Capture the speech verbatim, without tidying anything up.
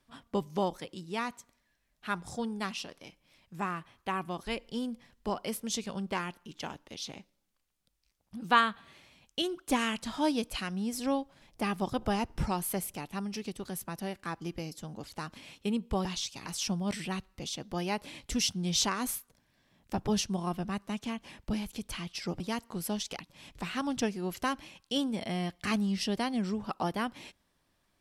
با واقعیت همخون نشده و در واقع این باعث میشه که اون درد ایجاد بشه. و این دردهای تمیز رو در واقع باید پروسس کرد، همونجور که تو قسمت‌های قبلی بهتون گفتم. یعنی باید که از شما رد بشه، باید توش نشست و باش مقاومت نکرد، باید که تجربیت گذاشت کرد. و همونجور که گفتم این غنی شدن روح آدم